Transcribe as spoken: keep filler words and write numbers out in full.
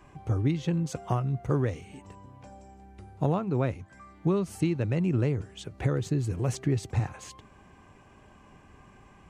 Parisians on Parade. Along the way, we'll see the many layers of Paris's illustrious past.